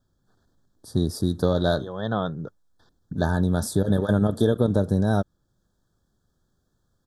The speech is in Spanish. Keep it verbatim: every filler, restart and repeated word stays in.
Sí, sí, todas la- Y bueno, las animaciones. Bueno, no quiero contarte nada.